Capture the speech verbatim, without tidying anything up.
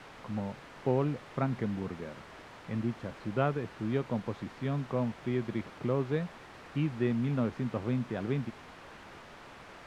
como Paul Frankenburger. En dicha ciudad estudió composición con Friedrich Klose y de mil novecientos veinte al veinticuatro